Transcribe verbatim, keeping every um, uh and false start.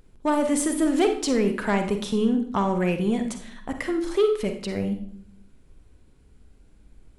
"Why, this is a victory!" cried the king, all radiant. "A complete victory!"